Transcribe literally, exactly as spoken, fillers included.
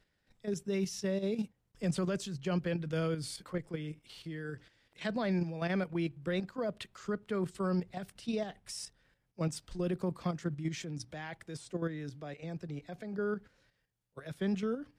as they say. And so let's just jump into those quickly here. Headline in Willamette Week, bankrupt crypto firm F T X wants political contributions back. This story is by Anthony Effinger, or Effinger.